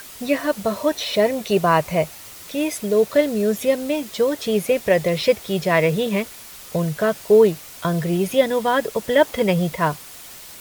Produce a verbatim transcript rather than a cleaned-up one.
यह बहुत शर्म की बात है कि इस लोकल म्यूजियम में जो चीज़ें प्रदर्शित की जा रही हैं, उनका कोई अंग्रेजी अनुवाद उपलब्ध नहीं था।